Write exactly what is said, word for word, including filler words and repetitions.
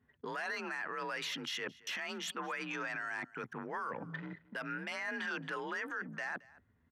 letting that relationship change the way you interact with the world. The men who delivered that